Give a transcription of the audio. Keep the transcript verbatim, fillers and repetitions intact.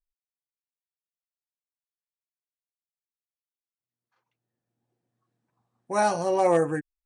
Well, hello, everybody.